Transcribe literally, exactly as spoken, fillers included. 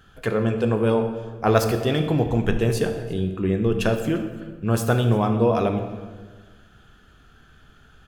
que realmente no veo a las que tienen como competencia, incluyendo Chatfuel, no están innovando a la